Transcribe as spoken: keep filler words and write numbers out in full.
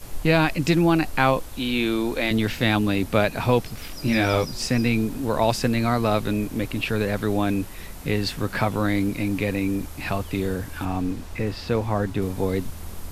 Yeah, I didn't want to out you and your family, but hope, you know, sending, we're all sending our love and making sure that everyone is recovering and getting healthier. Um, it is so hard to avoid